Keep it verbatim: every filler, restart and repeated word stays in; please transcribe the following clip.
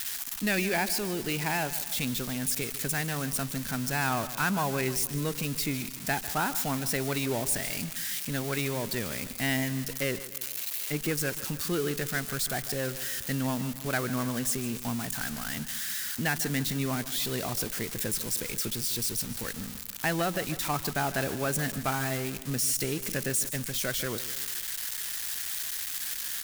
No, you absolutely have changed the landscape, because I know when something comes out, I'm always looking to that platform to say, what are you all saying? You know, what are you all doing? And it it gives a completely different perspective than norm, what I would normally see on my timeline. Not to mention, you actually also create the physical space, which is just as important. I love that you talked about that it wasn't by mistake that this infrastructure was.